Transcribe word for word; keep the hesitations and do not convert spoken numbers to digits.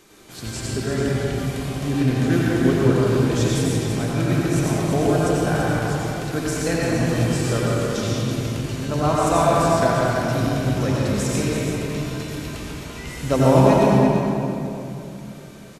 Since the drain, you can improve woodworking efficiency by moving the saw forwards and backwards to extend the blade stroke of the machine and allow saws to travel the teeth of the blade to escape. The long